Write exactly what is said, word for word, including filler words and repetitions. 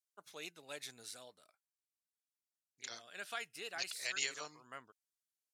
never played The Legend of Zelda. You know, and if I did, like I certainly any of don't them? remember.